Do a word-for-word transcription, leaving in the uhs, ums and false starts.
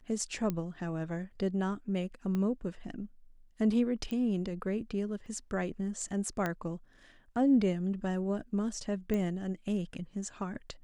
His trouble, however, did not make a mope of him, and he retained a great deal of his brightness and sparkle, undimmed by what must have been an ache in his heart.